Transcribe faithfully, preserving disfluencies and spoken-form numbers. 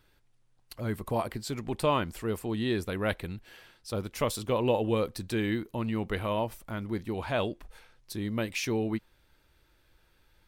over quite a considerable time, three or four years, they reckon. So the Trust has got a lot of work to do on your behalf and with your help to make sure we